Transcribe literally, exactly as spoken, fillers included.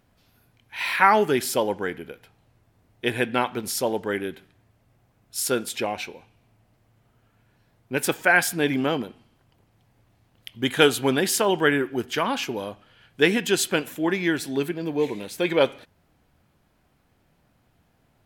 how they celebrated it, it had not been celebrated since Joshua. And it's a fascinating moment, because when they celebrated it with Joshua, they had just spent forty years living in the wilderness. Think about